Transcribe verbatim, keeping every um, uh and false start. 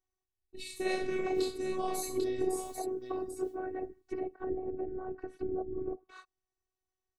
İşte ürettiğim aslında böyle direkt alemin arkasında durup